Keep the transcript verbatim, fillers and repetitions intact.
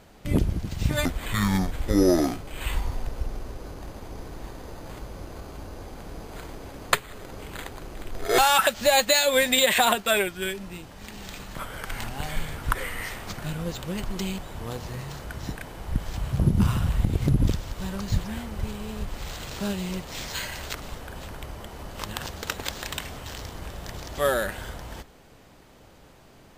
That windy, I thought it was windy. But it was windy, wasn't it? I thought it was windy, but it's not. Fur.